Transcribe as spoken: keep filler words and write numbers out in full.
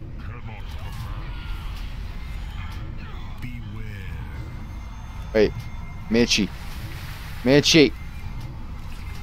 Wait, Mitchie. Mitchie.